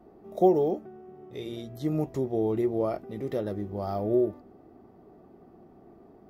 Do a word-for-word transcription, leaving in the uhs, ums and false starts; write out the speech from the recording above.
kolo egimu tuboolebwa ne tutalabibwawo.